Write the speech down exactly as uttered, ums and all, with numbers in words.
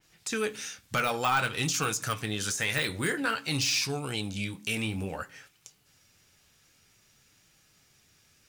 to it. But a lot of insurance companies are saying, hey, we're not insuring you anymore.